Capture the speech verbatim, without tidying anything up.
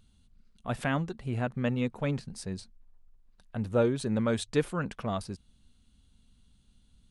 I found that he had many acquaintances, and those in the most different classes.